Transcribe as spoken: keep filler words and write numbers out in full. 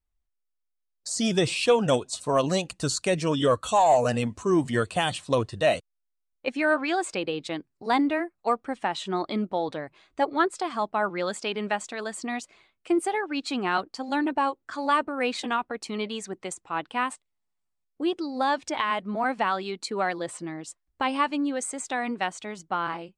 See the show notes for a link to schedule your call and improve your cash flow today. If you're a real estate agent, lender, or professional in Boulder that wants to help our real estate investor listeners, consider reaching out to learn about collaboration opportunities with this podcast. We'd love to add more value to our listeners by having you assist our investors by